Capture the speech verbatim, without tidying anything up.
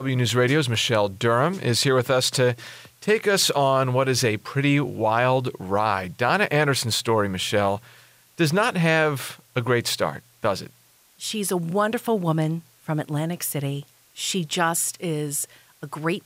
W News Radio's Michelle Durham is here with us to take us on what is a pretty wild ride. Donna Anderson's story, Michelle, does not have a great start, does it? She's a wonderful woman from Atlantic City. She just is a great